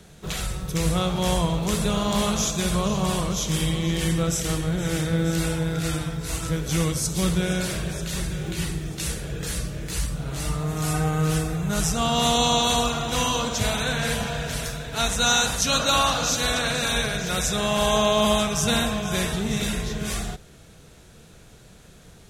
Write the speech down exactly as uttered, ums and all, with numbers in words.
تو هوامو داشته باشی بسمه که جز خوده نزار نوکره ازت جدا شه، نزار زندگی